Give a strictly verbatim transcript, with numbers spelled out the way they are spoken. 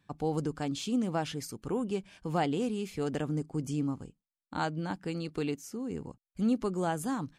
по поводу кончины вашей супруги Валерии Федоровны Кудимовой. Однако ни по лицу его, ни по глазам